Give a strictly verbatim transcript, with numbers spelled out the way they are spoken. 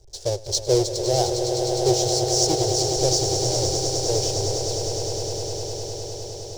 felt disposed to laugh, though she succeeded in suppressing the pain of the potion.